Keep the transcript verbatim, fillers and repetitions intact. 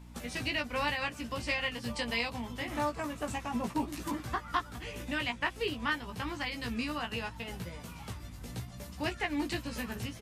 Yo quiero probar a ver si puedo llegar a los ochenta y dos como usted. La otra me está sacando punto. No, la está filmando, porque estamos saliendo en vivo arriba, gente. ¿Cuestan mucho estos ejercicios?